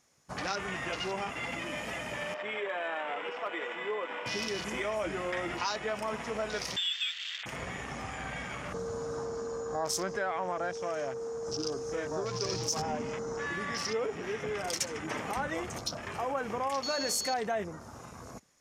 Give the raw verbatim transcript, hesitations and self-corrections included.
لازم تجربوها. في مش طبيعي سيول سيول حاجة ما بتشوفها الا خلاص. وانت يا عمر ايش رايك؟ هذه اول بروفة للسكاي دايفنج.